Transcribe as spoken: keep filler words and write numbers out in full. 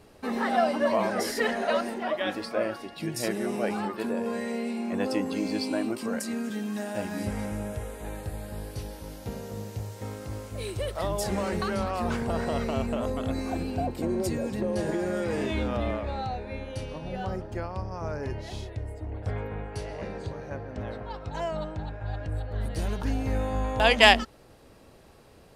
Father, I just ask that you have your way here today, and that's in Jesus' name we pray. Amen. Oh my God! You look so good. Oh my gosh! What happened there? Okay.